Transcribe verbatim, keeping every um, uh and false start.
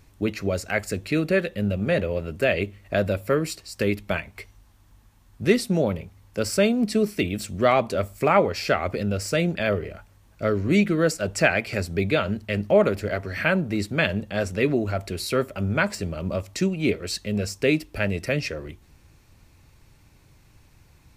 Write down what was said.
which was executed in the middle of the day at the First State Bank. This morning, the same two thieves robbed a flower shop in the same area. A rigorous attack has begun in order to apprehend these men, as they will have to serve a maximum of two years in the state penitentiary.